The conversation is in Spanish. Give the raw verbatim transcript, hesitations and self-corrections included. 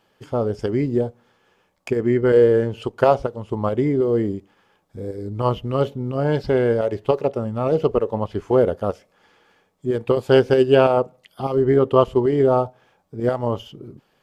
hija de Sevilla, que vive en su casa con su marido y eh, no, es, no es, no es eh, aristócrata ni nada de eso, pero como si fuera casi. Y entonces ella ha vivido toda su vida, digamos,